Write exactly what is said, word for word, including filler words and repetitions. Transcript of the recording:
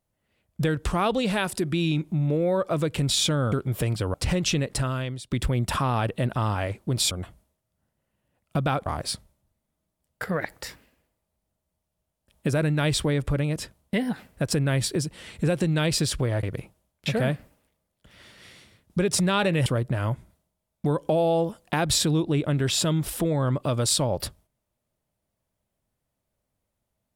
there'd probably have to be more of a concern, certain things are tension at times between Todd and I when certain about eyes. Correct. Is that a nice way of putting it? Yeah. That's a nice, is is that the nicest way I can be? Sure. Okay. But it's not in it right now. We're all absolutely under some form of assault.